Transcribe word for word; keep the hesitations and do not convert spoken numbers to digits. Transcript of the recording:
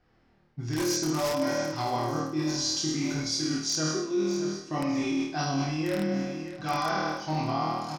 This development, however, is to be considered separately from the Elamian god Honba,